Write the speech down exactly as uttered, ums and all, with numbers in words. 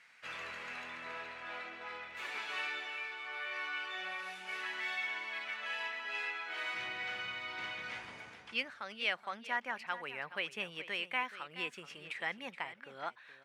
银行业皇家调查委员会建议对该行业进行全面改革，